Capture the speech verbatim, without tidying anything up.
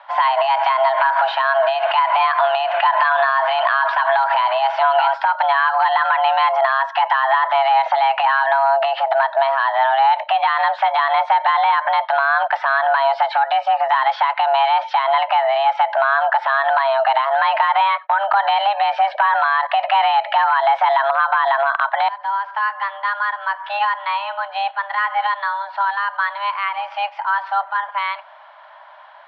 साइदिया channel पर खुशामदीद कहते हैं। उम्मीद करता हूँ नाज़रीन आप सब लोग खैरियत से होंगे। दोस्तों पंजाब गल्ला मंडी में अजनास के ताज़ा रेट से लेके आप लोगों की खिदमत में हाजिर हूँ। रेट की जानब से जाने से पहले अपने तमाम किसान भाइयों से छोटी सी गुजारिश है कि मेरे इस चैनल के जरिए से तमाम किसान भाइयों के रहनुमाई कर रहे हैं, उनको डेली बेसिस पर मार्केट के रेट के हवाले से लम्हा बा लम्हा अपने दोस्तों गंदम और मक्की और नई मुंजी पंद्रह जीरो नौ सोलह बानवे एरी सिक्स और सुपर फैन